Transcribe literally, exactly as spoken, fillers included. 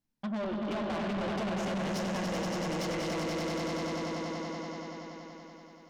然后要把那个重心还是放在自己身上。